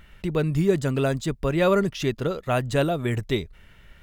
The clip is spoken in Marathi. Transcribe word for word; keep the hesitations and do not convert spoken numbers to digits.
कटिबंधीय जंगलांचे पर्यावरण क्षेत्र राज्याला वेढते.